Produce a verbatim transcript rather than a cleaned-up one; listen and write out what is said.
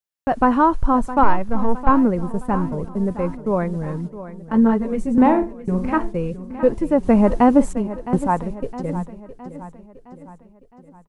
But by half-past five the whole family was assembled in the big drawing-room, and neither Missus Merriton nor Cathy looked as if they had ever seen inside the kitchen.